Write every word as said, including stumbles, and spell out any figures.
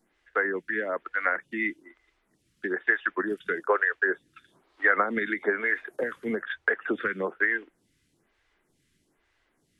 στα οποία από την αρχή οι υπηρεσίες του Υπουργείου Εξωτερικών, οι οποίες, για να είμαι ειλικρινής, έχουν εξουθενωθεί.